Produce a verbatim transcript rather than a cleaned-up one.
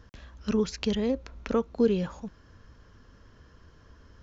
русский рэп про куреху